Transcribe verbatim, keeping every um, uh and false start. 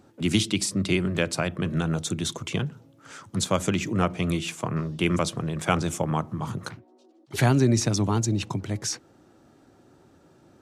die wichtigsten Themen der Zeit miteinander zu diskutieren. Und zwar völlig unabhängig von dem, was man in Fernsehformaten machen kann. Fernsehen ist ja so wahnsinnig komplex.